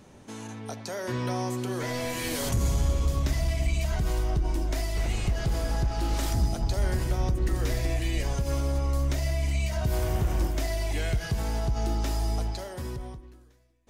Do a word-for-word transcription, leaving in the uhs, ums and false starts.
I turned off the radio. I turned off the radio. Yeah. I turned off the radio.